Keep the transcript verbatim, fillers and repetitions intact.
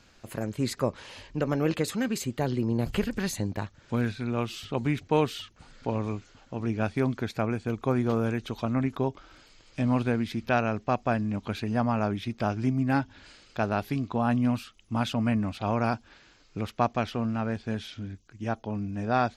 Francisco. Don Manuel, ¿qué es una visita ad limina? ¿Qué representa? Pues los obispos, por obligación que establece el Código de Derecho Canónico, hemos de visitar al Papa en lo que se llama la visita ad limina cada cinco años más o menos. Ahora los papas son a veces ya con edad